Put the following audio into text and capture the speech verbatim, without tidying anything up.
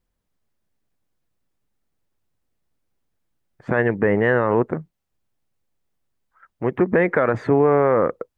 Saindo bem, né, na luta. Muito bem, cara. Sua.